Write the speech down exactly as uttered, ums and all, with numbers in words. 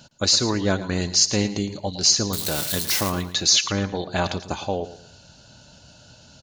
I saw a young man standing on the cylinder and trying to scramble out of the hole.